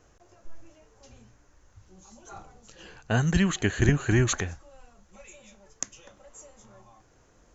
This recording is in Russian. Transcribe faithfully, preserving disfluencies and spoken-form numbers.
андрюшка хрю хрюшка